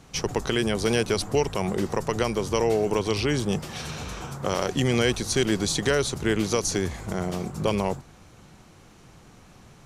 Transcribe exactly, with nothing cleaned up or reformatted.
Еще поколение занятия спортом и пропаганда здорового образа жизни. Именно эти цели достигаются при реализации данного